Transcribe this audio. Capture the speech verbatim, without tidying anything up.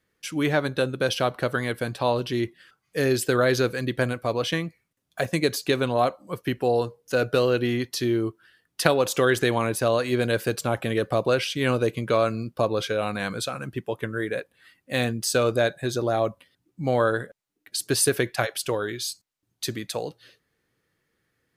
we haven't done the best job covering at Ventology, is the rise of independent publishing. I think it's given a lot of people the ability to tell what stories they want to tell, even if it's not going to get published. You know, they can go and publish it on Amazon and people can read it. And so that has allowed more specific type stories to be told.